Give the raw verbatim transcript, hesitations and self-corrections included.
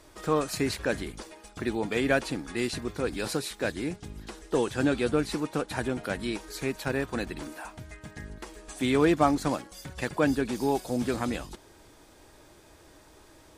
부터 세 시까지, 그리고 매일 아침 네 시부터 여섯 시까지, 또 저녁 여덟 시부터 자정까지 세 차례 보내드립니다. 브이오에이 방송은 객관적이고 공정하며